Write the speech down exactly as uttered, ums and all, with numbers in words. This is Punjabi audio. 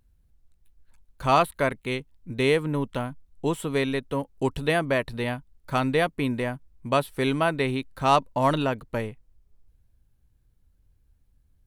ਖ਼ਾਸ ਕਰਕੇ ਦੇਵ ਨੂੰ ਤਾਂ ਉਸ ਵੇਲੇ ਤੋਂ ਉਠਦਿਆਂ-ਬੈਠਦਿਆਂ, ਖਾਂਦਿਆਂ-ਪੀਂਦਿਆਂ ਬੱਸ ਫਿਲਮਾਂ ਦੇ ਹੀ ਖਾਬ ਆਉਣ ਲੱਗ ਪਏ.